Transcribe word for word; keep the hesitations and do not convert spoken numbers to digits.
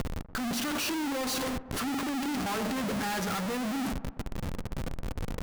Construction was frequently halted as available